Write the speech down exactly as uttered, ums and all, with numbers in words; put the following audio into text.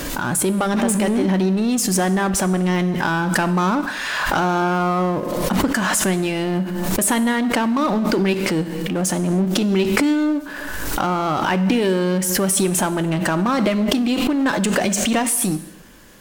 Uh, sembang atas katil hari ini Suzana bersama dengan uh, Kama. Uh, apakah sebenarnya pesanan Kama untuk mereka di luar sana? Mungkin mereka uh, ada situasi yang sama dengan Kama dan mungkin dia pun nak juga inspirasi